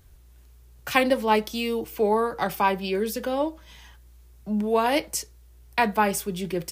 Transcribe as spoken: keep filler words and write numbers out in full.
kind of like you four or five years ago, what advice would you give to